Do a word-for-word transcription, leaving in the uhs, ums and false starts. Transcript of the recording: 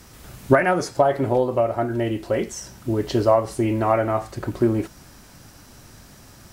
Right now the supply can hold about one hundred eighty plates, which is obviously not enough to completely